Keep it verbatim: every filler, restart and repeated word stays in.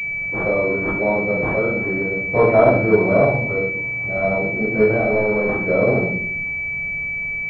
So as long as uncertainty, and both guys do it well, but uh, they have a long way to go. And